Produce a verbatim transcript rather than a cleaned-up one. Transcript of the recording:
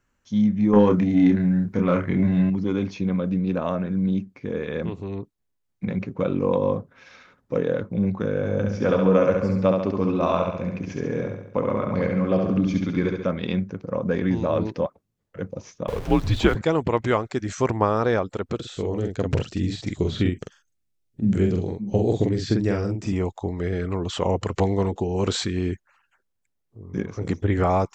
archivio di, mh, per la- il Museo del Cinema di Milano, il M I C, e Mhm. neanche quello poi è comunque sia lavorare a contatto con l'arte, anche se poi vabbè, magari non la produci tu direttamente, però dai Mhm. risalto alle passate. Molti cercano proprio anche di formare altre persone in campo artistico, sì. Vedo o come insegnanti o come, non lo so, propongono corsi, eh, Sì, sì, anche sì. privati.